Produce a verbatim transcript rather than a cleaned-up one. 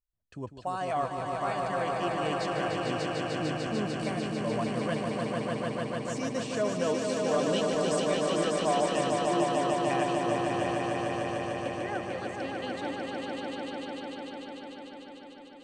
to apply our proprietary A D H strategies to improve cash flow on your record. See the show notes for a link to schedule your call and improve your cash flow. If you're a real estate agent,